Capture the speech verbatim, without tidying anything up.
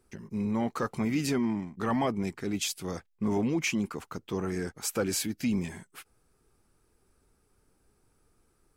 Но, как мы видим, громадное количество новомучеников, которые стали святыми в